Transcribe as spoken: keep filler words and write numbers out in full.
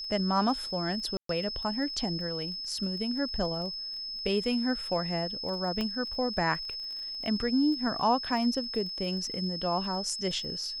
Then Mamma Florence would wait upon her tenderly, smoothing her pillow, bathing her forehead, or rubbing her poor back, and bringing her all kinds of good things in the dollhouse dishes.